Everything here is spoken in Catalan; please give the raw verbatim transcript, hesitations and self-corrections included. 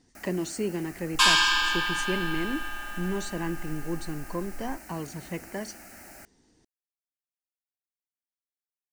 que no siguen acreditats suficientment no seran tinguts en compte els efectes